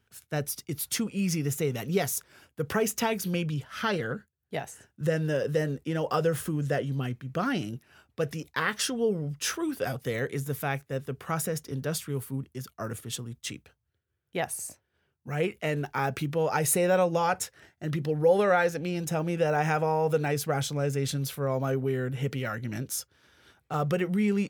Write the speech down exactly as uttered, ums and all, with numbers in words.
That's it's too easy to say that. Yes, the price tags may be higher. Yes. Than the than you know other food that you might be buying, but the actual truth out there is the fact that the processed industrial food is artificially cheap. Yes. Right? And uh, people, I say that a lot, and people roll their eyes at me and tell me that I have all the nice rationalizations for all my weird hippie arguments. Uh, but it really